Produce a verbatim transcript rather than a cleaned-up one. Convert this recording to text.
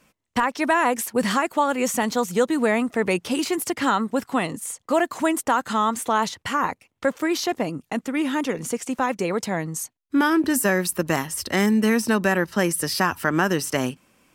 Pack your bags with high-quality essentials you'll be wearing for vacations to come with Quince. Go to quince.com slash pack for free shipping and three sixty-five day returns. Mom deserves the best, and there's no better place to shop for Mother's Day